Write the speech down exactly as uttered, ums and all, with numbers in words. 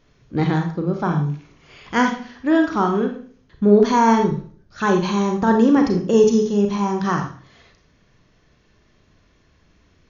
นะคะคุณผู้ฟังอ่ะเรื่องของหมูแพงไข่แพงตอนนี้มาถึง เอ ที เค แพงค่ะ